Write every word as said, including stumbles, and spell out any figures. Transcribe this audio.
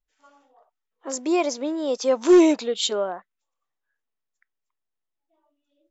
сбер извини я тебя выключила